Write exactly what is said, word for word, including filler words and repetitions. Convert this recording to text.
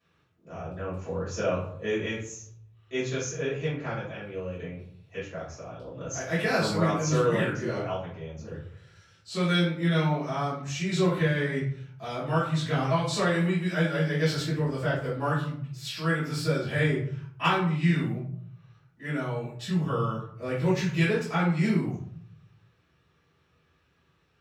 uh, known for. So it, it's it's just uh, him kind of emulating Hitchcock style in this, I, I guess. from I mean, Rod it was Serling weird. to Yeah. Alvin Ganser. So then, you know, um, she's okay. Uh, Marky's gone. Oh, sorry. And we, I, I guess I skipped over the fact that Marky straight up just says, "Hey, I'm you," you know, to her. Like, don't you get it? I'm you.